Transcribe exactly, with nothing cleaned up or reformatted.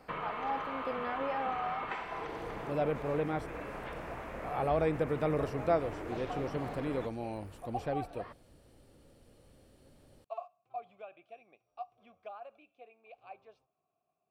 จริงๆนะพี่เออpuede haber problemas a la hora de interpretar los resultados y de hecho los hemos tenido como como se ha visto. Oh, oh, you gotta be kidding me. Oh, you gotta be kidding me. I just